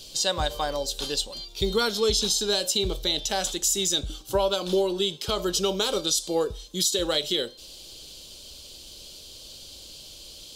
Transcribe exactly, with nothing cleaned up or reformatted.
semifinals for this one. Congratulations to that team, a fantastic season. For all that more league coverage, no matter the sport, you stay right here.